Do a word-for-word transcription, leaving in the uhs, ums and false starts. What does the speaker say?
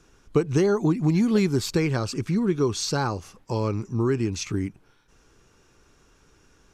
But there, when you leave the State House, if you were to go south on Meridian Street,